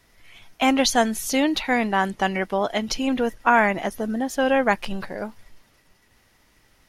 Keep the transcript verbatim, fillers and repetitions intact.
Anderson soon turned on Thunderbolt and teamed with Arn as the Minnesota Wrecking Crew.